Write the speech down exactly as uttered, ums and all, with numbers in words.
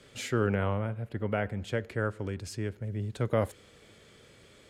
Sure now, I'd have to go back and check carefully to see if maybe he took off